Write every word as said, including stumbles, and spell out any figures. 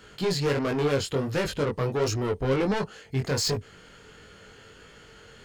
της Γερμανίας στον Δεύτερο Παγκόσμιο Πόλεμο ήταν σε